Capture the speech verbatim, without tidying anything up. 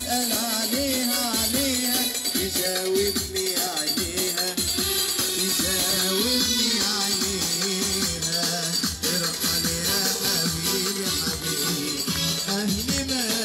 اسأل عليها عليها يجاوبني عليها يجاوبني عليها. ارحل يا حبيبي حبيبي أهل